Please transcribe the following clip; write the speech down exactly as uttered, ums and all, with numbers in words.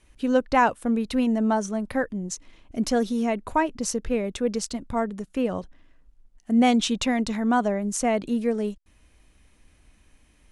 He looked out from between the muslin curtains until he had quite disappeared to a distant part of the field, and then she turned to her mother and said eagerly,